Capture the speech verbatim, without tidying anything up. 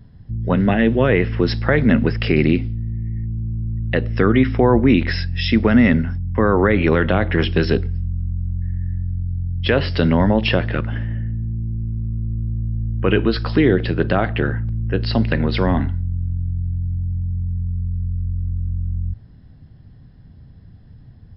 When my wife was pregnant with Katie, at thirty-four weeks, she went in for a regular doctor's visit. Just a normal checkup. But it was clear to the doctor that something was wrong.